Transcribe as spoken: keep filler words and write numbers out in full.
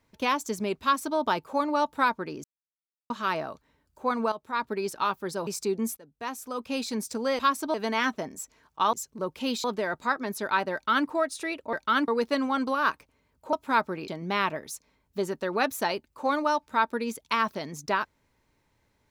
The podcast is made possible by Cornwell Properties, Ohio. Cornwell Properties offers Ohio students the best locations to live possible in Athens. All locations of their apartments are either on Court Street or on or within one block. Cornwell Properties matters. Visit their website, cornwell properties athens dot com.